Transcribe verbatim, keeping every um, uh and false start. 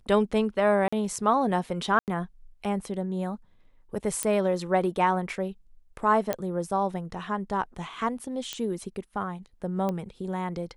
Don't think there are any small enough in China, answered Emile, with a sailor's ready gallantry, privately resolving to hunt up the handsomest shoes he could find the moment he landed.